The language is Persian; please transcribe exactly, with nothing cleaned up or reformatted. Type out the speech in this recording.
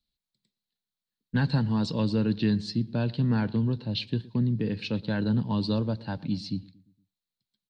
نه تنها از آزار جنسی بلکه مردم رو تشویق کنیم به افشا کردن آزار و تبعیضی.